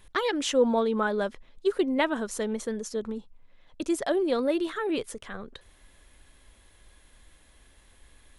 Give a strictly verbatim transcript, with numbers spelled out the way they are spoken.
I am sure, Molly, my love, you could never have so misunderstood me. It is only on Lady Harriet's account.